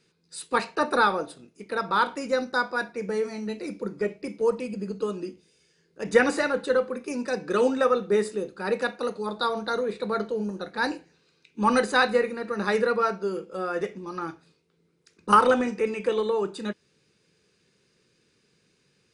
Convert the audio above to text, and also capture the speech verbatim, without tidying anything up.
స్పష్టత రావాల్సి ఉంది. ఇక్కడ భారతీయ జనతా పార్టీ భయం ఏంటంటే ఇప్పుడు గట్టి పోటీకి దిగుతోంది. జనసేన వచ్చేటప్పటికి ఇంకా గ్రౌండ్ లెవెల్ బేస్ లేదు, కార్యకర్తలు కోరుతూ ఉంటారు, ఇష్టపడుతూ ఉంటుంటారు. కానీ మొన్నటిసారి జరిగినటువంటి హైదరాబాద్ అదే మన పార్లమెంట్ ఎన్నికలలో వచ్చిన